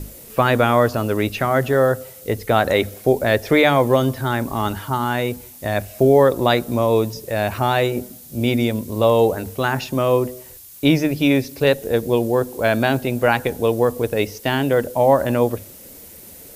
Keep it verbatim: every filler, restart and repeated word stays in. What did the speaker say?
five hours on the recharger. It's got a, four, a three hour runtime on high, uh, four light modes, uh, high, medium, low, and flash mode. Easy to use clip. It will work, uh, mounting bracket will work with a standard or an over